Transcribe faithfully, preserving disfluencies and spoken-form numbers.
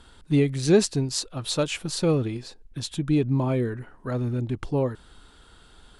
The existence of such facilities is to be admired rather than deplored.